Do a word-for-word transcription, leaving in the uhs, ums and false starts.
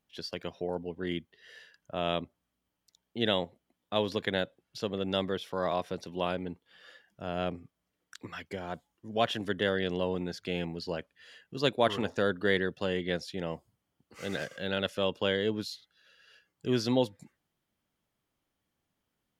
just like a horrible read. Um, you know, I was looking at some of the numbers for our offensive linemen. Um, my God, watching Verdarian Lowe in this game was like it was like watching a third grader play against, you know, an an N F L player. It was it was the most